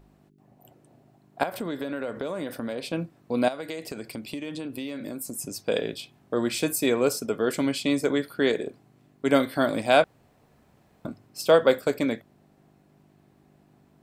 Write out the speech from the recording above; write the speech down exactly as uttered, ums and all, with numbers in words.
After we've entered our billing information, we'll navigate to the Compute Engine V M Instances page, where we should see a list of the virtual machines that we've created. We don't currently have one. Start by clicking the